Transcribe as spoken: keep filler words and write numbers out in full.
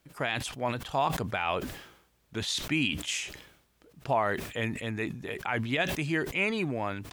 Democrats want to talk about the speech part, and, and they, they, I've yet to hear anyone